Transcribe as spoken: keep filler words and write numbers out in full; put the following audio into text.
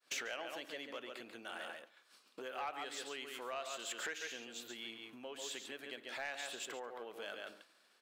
I don't think anybody can deny it. That obviously for us as Christians, the most significant past historical event